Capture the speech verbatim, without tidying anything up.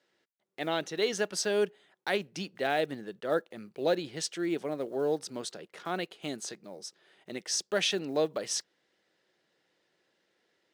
And on today's episode, I deep dive into the dark and bloody history of one of the world's most iconic hand signals, an expression loved by